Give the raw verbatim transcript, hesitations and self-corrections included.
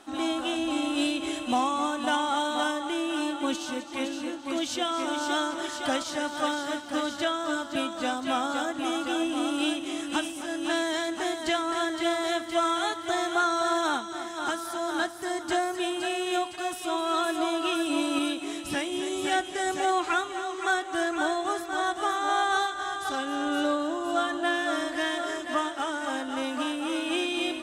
मौला अली मुश्किल कुशा कशफ तुझा बिजमाली हसनैन जाने फातिमा हसनत जमीउ क़साली सैयद मुहम्मद मुस्तफा सल्लु अलैहि व आलिहि